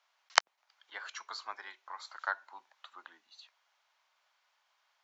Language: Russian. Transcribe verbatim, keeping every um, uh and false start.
Я хочу посмотреть просто, как будут выглядеть.